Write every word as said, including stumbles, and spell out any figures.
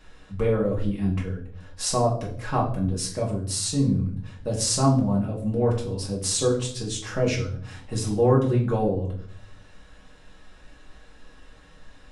Barrow he entered, sought the cup, and discovered soon that someone of mortals had searched his treasure, his lordly gold,